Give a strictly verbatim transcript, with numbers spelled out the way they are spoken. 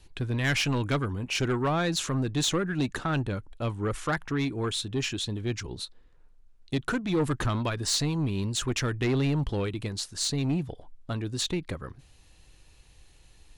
to the national government should arise from the disorderly conduct of refractory or seditious individuals, it could be overcome by the same means which are daily employed against the same evil under the state government.